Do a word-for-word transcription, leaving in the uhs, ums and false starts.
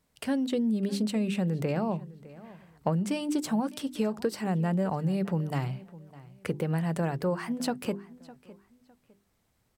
현준님이 신청해 주셨는데요. 언제인지 정확히 기억도 잘 안 나는 어느 해 봄날. 그때만 하더라도 한적했